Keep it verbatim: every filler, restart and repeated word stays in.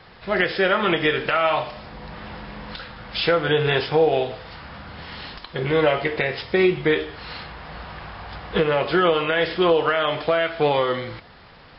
Like I said, I'm going to get a dowel, shove it in this hole, and then I'll get that spade bit and I'll drill a nice little round platform